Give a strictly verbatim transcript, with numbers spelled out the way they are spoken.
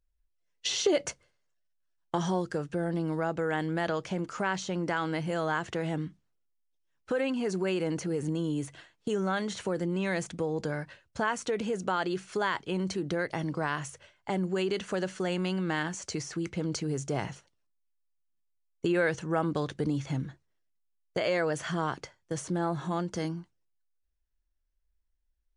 Shit! A hulk of burning rubber and metal came crashing down the hill after him. Putting his weight into his knees, he lunged for the nearest boulder, plastered his body flat into dirt and grass, and waited for the flaming mass to sweep him to his death. The earth rumbled beneath him. The air was hot, the smell haunting.